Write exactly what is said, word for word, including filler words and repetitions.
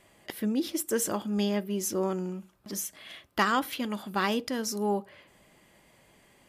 Für mich ist das auch mehr wie so ein, das darf ja noch weiter so